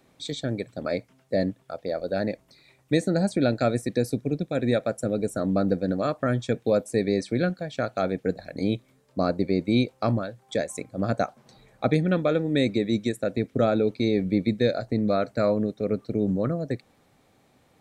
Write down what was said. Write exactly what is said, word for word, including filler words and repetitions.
විශේෂාංගයට තමයි දැන් අපේ අවධානය. මේ සඳහා ශ්‍රී ලංකාවේ සිට සුපුරුදු පරිදි අපත් සමග සම්බන්ධ වෙනවා ප්‍රංශ පුවත් සේවයේ ශ්‍රී ලංකා ශාඛාවේ ප්‍රධානී මාධ්‍යවේදී අමල් ජයසිංහ මහතා. අපි එහෙමනම් බලමු මේ ගෙවි ගිය සතිය පුරා ලෝකයේ විවිධ අතින් වාර්තා වුණු තොරතුරු මොනවද?